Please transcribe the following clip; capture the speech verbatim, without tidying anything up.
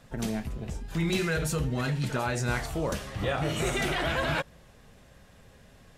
We're gonna react to this. We meet him in episode one, he dies in act four. Yeah.